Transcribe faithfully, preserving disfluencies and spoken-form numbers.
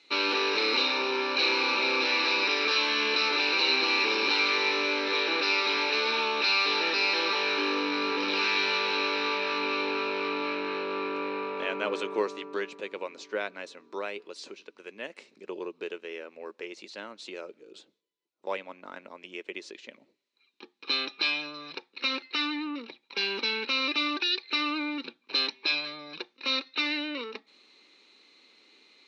And that was, of course, the bridge pickup on the Strat, nice and bright. Let's switch it up to the neck, get a little bit of a uh, more bassy sound, see how it goes. Volume on nine on the E F eighty-six channel.